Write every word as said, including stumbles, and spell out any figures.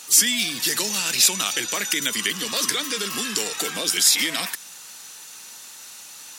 Sí, llegó a Arizona, el parque navideño más grande del mundo, con más de cien actos.